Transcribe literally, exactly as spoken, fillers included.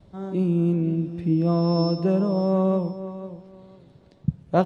این پیاده را